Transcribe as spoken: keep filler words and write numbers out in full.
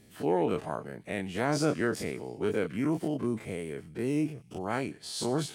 floral department and jazz up your table with a beautiful bouquet of big, bright, sourced